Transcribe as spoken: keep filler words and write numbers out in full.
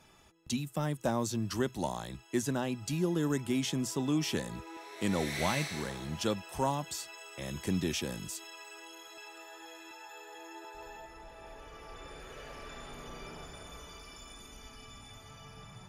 D five thousand Drip Line is an ideal irrigation solution in a wide range of crops and conditions.